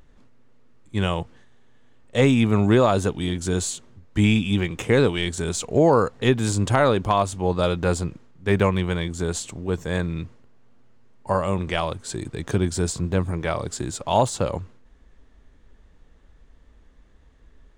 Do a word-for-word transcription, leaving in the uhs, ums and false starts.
you know, A, even realize that we exist, B, even care that we exist, or it is entirely possible that it doesn't, they don't even exist within our own galaxy. They could exist in different galaxies also.